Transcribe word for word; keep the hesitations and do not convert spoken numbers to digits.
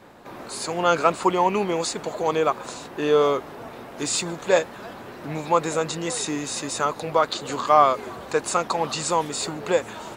On a un grain de folie en nous, mais on sait pourquoi on est là. Et, euh, et s'il vous plaît, le mouvement des indignés, c'est un combat qui durera peut-être cinq ans, dix ans, mais s'il vous plaît,